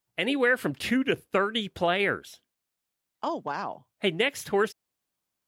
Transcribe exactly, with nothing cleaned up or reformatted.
Anywhere from two to thirty players. Oh, wow. Hey, next horse